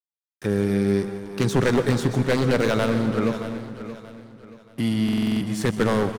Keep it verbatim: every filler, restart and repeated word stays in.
eh, que en su, reloj, en su cumpleaños le regalaron un reloj. Y dice, pero